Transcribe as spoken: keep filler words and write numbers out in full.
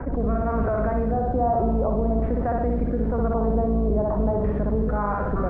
Uważam, że organizacja i ogólnie wszyscy artyści, którzy są zapowiadani, jak najwyższa półka, super.